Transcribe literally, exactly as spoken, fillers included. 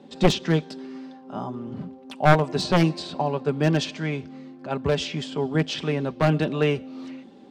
district, um, all of the saints, all of the ministry. God bless you so richly and abundantly.